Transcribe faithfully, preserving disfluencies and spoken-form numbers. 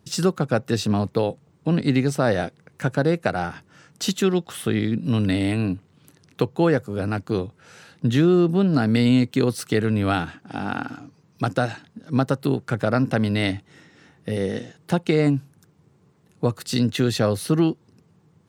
一度かかってしまうとこの入り草やかかれからチチュル薬のね特効薬がなく十分な免疫をつけるにはあまたまたとかからんために、えー、他県ワクチン注射をする